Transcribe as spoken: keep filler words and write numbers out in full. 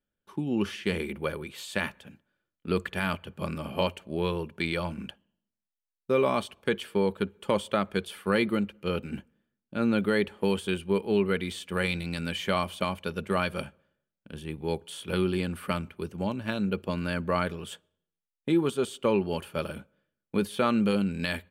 cool shade where we sat and looked out upon the hot world beyond. The last pitchfork had tossed up its fragrant burden, and the great horses were already straining in the shafts after the driver, as he walked slowly in front with one hand upon their bridles. He was a stalwart fellow, with sunburned neck